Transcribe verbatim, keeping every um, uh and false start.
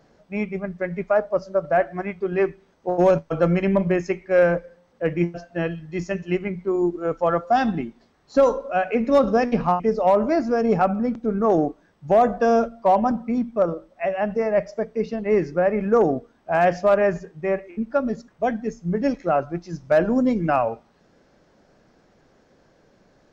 need even twenty-five percent of that money to live over the minimum basic uh, uh, de uh, decent living to uh, for a family. So uh, it was very hard. It is always very humbling to know what the common people and, and their expectation is very low as far as their income is, but this middle class which is ballooning now,